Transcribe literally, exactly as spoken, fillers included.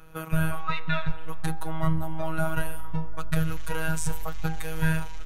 Lo que comandamos la brea, pa' que lo creas hace falta que vea.